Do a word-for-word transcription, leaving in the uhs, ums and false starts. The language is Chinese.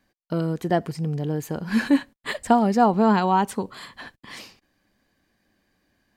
呃，这袋不是你们的垃圾超好笑，我朋友还挖错